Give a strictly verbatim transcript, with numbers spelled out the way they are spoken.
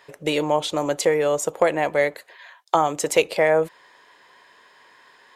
the emotional material support network um, to take care of.